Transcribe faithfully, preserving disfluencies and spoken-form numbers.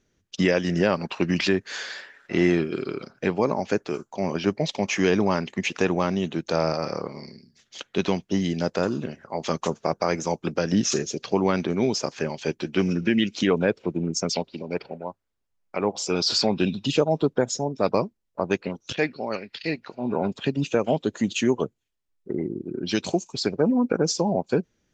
qui est aligné à notre budget. Et, euh, et voilà, en fait, quand, je pense quand tu éloignes, quand tu t'éloignes de ta, de ton pays natal, enfin, comme par, par exemple Bali, c'est, c'est trop loin de nous, ça fait en fait deux mille deux mille kilomètres, deux mille cinq cents kilomètres en moins. Alors, ce, ce sont de différentes personnes là-bas, avec un très grand, une très grande, une très différente culture. Et je trouve que c'est vraiment intéressant, en fait.